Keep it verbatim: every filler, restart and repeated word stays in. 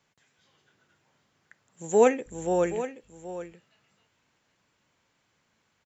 воль воль